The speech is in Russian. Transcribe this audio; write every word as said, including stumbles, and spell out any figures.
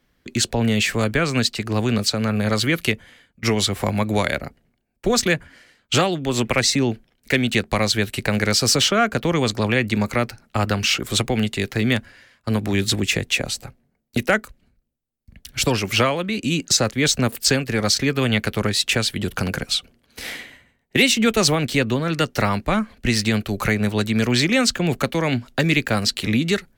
исполняющего обязанности главы национальной разведки Джозефа Магуайра. После жалобу запросил Комитет по разведке Конгресса США, который возглавляет демократ Адам Шиф. Запомните это имя, оно будет звучать часто. Итак, что же в жалобе и, соответственно, в центре расследования, которое сейчас ведет Конгресс? Речь идет о звонке Дональда Трампа президенту Украины Владимиру Зеленскому, в котором американский лидер